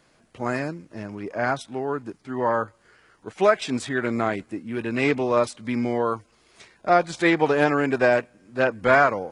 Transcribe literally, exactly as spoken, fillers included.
plan. And we ask, Lord, that through our reflections here tonight, that you would enable us to be more uh, just able to enter into that, that battle